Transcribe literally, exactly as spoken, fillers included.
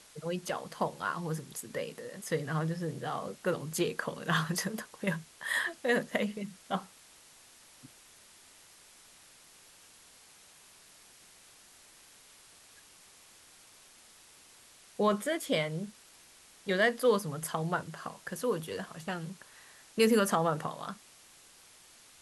容易脚痛啊，或什么之类的，所以然后就是你知道各种借口，然后就都没有没有在运动。我之前有在做什么超慢跑，可是我觉得好像你有听过超慢跑吗？